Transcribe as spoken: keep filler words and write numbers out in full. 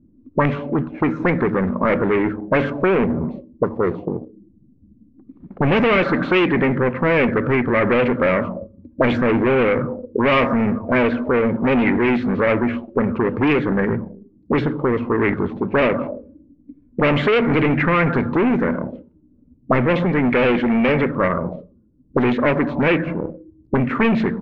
Once we, we think of them, I believe, as forms of falsehood. And whether I succeeded in portraying the people I wrote about as they were, rather than as for many reasons I wish them to appear to me, is of course for readers to judge. But I'm certain that in trying to do that, I wasn't engaged in an enterprise that is of its nature intrinsic